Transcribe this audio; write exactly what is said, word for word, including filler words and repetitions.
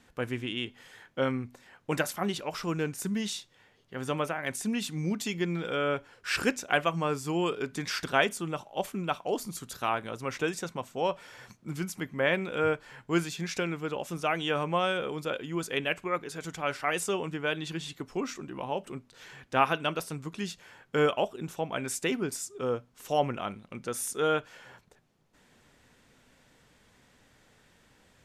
bei W W E. Ähm, und das fand ich auch schon einen ziemlich, ja, wie soll man sagen, einen ziemlich mutigen äh, Schritt, einfach mal so äh, den Streit so nach offen nach außen zu tragen. Also man stellt sich das mal vor, Vince McMahon äh, würde sich hinstellen und würde offen sagen, ja, hör mal, unser U S A Network ist ja total scheiße und wir werden nicht richtig gepusht und überhaupt. Und da halt, nahm das dann wirklich äh, auch in Form eines Stables äh, Formen an. Und das äh,